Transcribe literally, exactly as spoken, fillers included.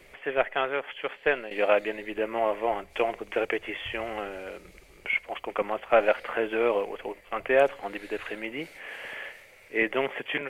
C'est vers quinze heures sur scène. Il y aura bien évidemment avant un temps de répétition. Euh, je pense qu'on commencera vers treize heures au, au théâtre, en début d'après-midi. Et donc c'est une